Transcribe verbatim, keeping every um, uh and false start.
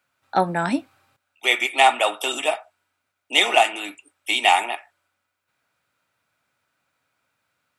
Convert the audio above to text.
Ông nói, về Việt Nam đầu tư đó, nếu là người tị nạn đó,